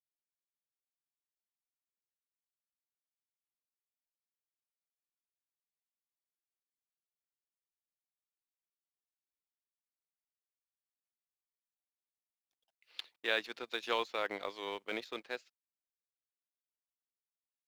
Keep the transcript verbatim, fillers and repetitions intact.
Ja, ich würde tatsächlich auch sagen, also, wenn ich so 'n Test